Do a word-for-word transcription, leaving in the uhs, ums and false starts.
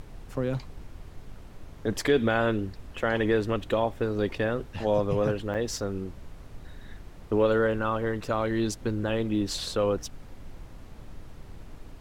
for you? It's good, man. Trying to get as much golf as I can while the weather's nice, and the weather right now here in Calgary has been nineties, so it's